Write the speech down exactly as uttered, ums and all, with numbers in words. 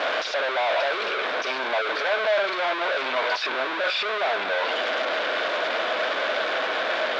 Fermataj in malgranda rajono en okcidenta Finnlando.